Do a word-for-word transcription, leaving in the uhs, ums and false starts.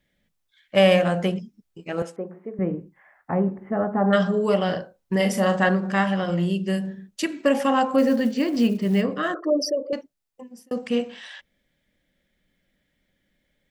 É, ela tem que, elas têm que se ver. Aí, se ela tá na rua, ela, né, se ela tá no carro, ela liga, tipo, para falar coisa do dia a dia, entendeu? Ah, tô não sei o quê, tô não sei o quê.